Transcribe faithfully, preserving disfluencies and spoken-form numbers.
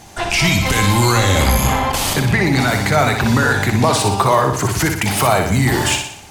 Jeep and Ram. And being an iconic American muscle car for fifty-five years,